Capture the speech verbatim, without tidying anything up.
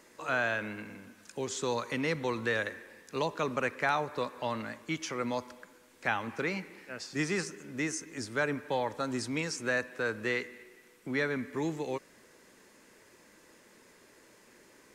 um, also enable the local breakout on each remote country. Yes. This is, this is very important. This means that uh, the, we have improved all